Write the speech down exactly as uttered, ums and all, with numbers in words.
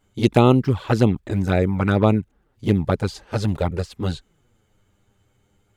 یہِ تان چھُ ہضم اینزایِم بناوان یِم بَتس ہضم کرنس منٛز